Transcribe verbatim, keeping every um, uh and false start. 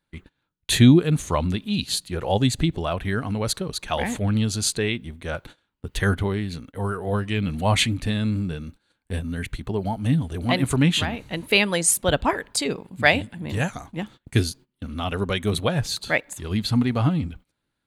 to and from the east. You had all these people out here on the West Coast. California's right. a state. You've got the territories and Oregon and Washington, and and there's people that want mail. They want and, information. Right, and families split apart too, right? I mean, yeah, yeah, because you know, not everybody goes west. Right, you leave somebody behind.